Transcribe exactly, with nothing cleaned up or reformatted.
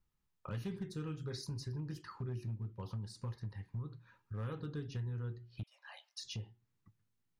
Олимпик зориулж барьсан цэнгэлт хүрээлэнгүүд болон спортын танхимууд Рио де Жанейрод хэдийн хаягджээ.